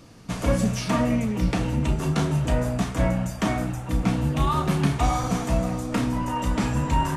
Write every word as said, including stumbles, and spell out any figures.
It's a dream.